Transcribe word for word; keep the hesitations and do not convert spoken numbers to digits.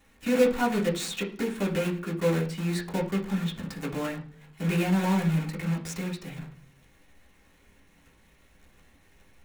Fyodor Pavlovitch strictly forbade Grigor to use corporal punishment to the boy, and began allowing him to come upstairs to him.